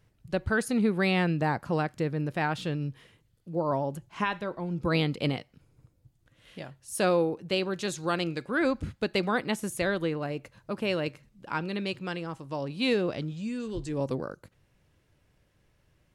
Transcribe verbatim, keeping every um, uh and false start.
The person who ran that collective in the fashion world had their own brand in it. Yeah. So they were just running the group, but they weren't necessarily like, okay, like I'm going to make money off of all you and you will do all the work.